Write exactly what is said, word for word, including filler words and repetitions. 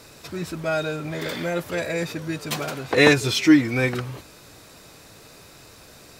Streets about us, nigga. Matter of fact, ask your bitch about us. Ask the streets, nigga.